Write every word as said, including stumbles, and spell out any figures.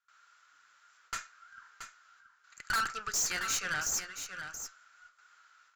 Как-нибудь в следующий раз. В следующий раз.